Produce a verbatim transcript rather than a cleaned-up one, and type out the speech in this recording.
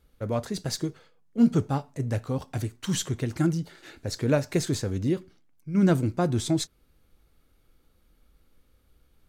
collaboratrice parce qu'on ne peut pas être d'accord avec tout ce que quelqu'un dit. Parce que là, qu'est-ce que ça veut dire? Nous n'avons pas de sens